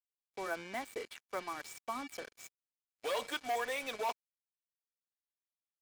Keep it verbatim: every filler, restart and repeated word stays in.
for a message from our sponsors. Well, good morning and welcome.